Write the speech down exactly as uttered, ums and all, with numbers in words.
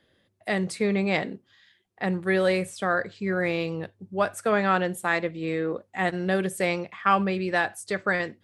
and tuning in and really start hearing what's going on inside of you and noticing how maybe that's different